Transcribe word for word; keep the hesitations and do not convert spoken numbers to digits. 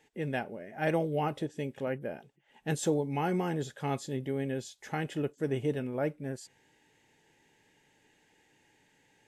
in that way. I don't want to think like that. And so what my mind is constantly doing is trying to look for the hidden likeness.